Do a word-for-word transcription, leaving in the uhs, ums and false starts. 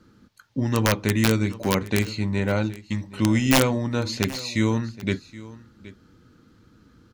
Una batería del cuartel general incluía una sección de